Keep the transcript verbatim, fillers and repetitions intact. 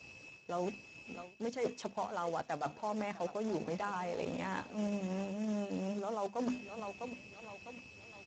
เราเราไม่ใช่เฉพาะเราอะแต่แบบพ่อแม่เขาก็อยู่ไม่ได้อะไรเงี้ยอืมแล้วเราก็แล้วเราก็แล้วเราก็